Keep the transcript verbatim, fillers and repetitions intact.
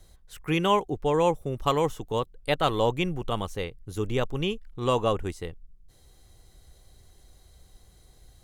স্ক্ৰীনৰ ওপৰৰ সোঁফালৰ চুকত এটা লগ-ইন বুটাম আছে যদি আপুনি লগ আউট হৈছে।